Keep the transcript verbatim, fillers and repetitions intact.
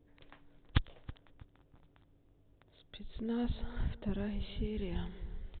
спецназ вторая серия